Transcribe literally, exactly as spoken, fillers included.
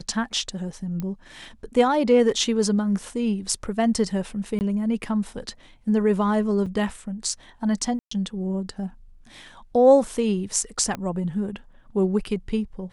attached to her thimble, but the idea that she was among thieves prevented her from feeling any comfort in the revival of deference and attention toward her. All thieves, except Robin Hood, were wicked people,